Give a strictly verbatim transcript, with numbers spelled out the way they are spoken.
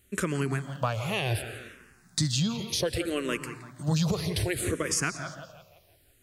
income only went by half, did you start taking on, like, were you working twenty-four by seven?